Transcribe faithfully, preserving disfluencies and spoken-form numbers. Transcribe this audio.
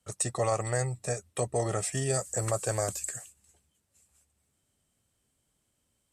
Particolarmente topografia e matematica.